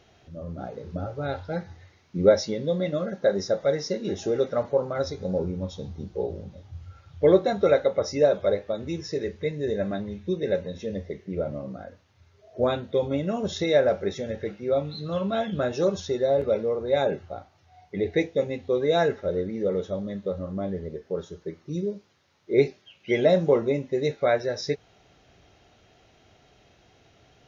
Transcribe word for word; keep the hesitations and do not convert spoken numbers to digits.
normal. El más baja y va siendo menor hasta desaparecer y el suelo transformarse como vimos en tipo uno. Por lo tanto, la capacidad para expandirse depende de la magnitud de la tensión efectiva normal. Cuanto menor sea la presión efectiva normal, mayor será el valor de alfa. El efecto neto de alfa, debido a los aumentos normales del esfuerzo efectivo, es que la envolvente de falla se